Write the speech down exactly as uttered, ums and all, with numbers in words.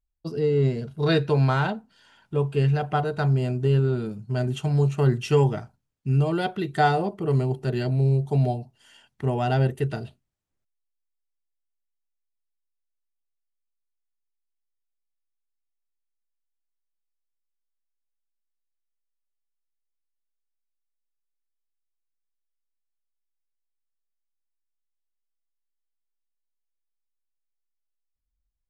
eh, retomar lo que es la parte también del, me han dicho mucho el yoga. No lo he aplicado, pero me gustaría mu- como probar a ver qué tal.